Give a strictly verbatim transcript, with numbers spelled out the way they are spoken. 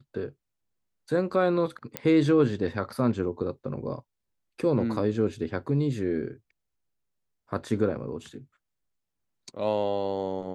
って前回の平常時でひゃくさんじゅうろくだったのが今日の海上時でひゃくにじゅうはちぐらいまで落ちてる。うん、あ